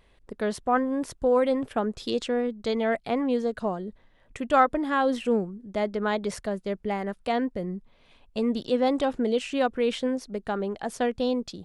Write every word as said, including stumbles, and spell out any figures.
The correspondence poured in from theatre, dinner, and music hall to Torpenhow's room that they might discuss their plan of campaign in the event of military operations becoming a certainty.